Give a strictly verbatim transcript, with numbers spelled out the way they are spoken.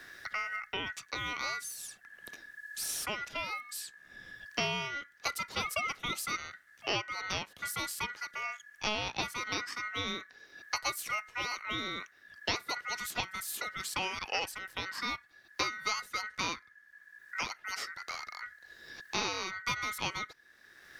It is sometimes uh, it depends on the person and the emphasis. Some people, uh, as I mentioned, uh, that's appropriately, I think we just have this super solid, awesome friendship, and they think that I wish it better. Uh, then there's other